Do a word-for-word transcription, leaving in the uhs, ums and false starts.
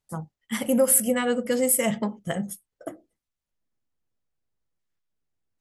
Então, e não segui nada do que eles disseram, portanto.